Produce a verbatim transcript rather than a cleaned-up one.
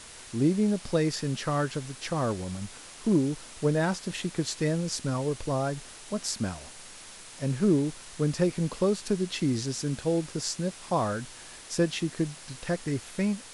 leaving the place in charge of the charwoman, who, when asked if she could stand the smell, replied, "What smell?" and who, when taken close to the cheeses and told to sniff hard, said she could detect a faint